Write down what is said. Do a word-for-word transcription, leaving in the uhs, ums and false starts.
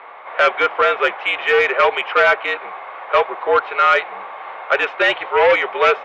have good friends like T J to help me track it and help record tonight. I just thank you for all your blessings.